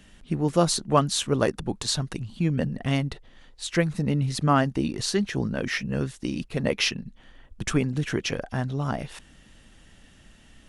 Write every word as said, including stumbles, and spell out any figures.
He will thus at once relate the book to something human, and strengthen in his mind the essential notion of the connection between literature and life.